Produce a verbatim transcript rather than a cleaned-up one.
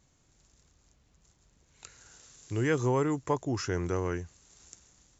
ну я говорю покушаем давай